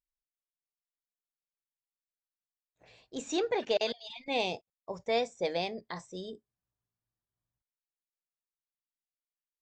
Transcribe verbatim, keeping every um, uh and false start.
Y siempre que él viene, ustedes se ven así.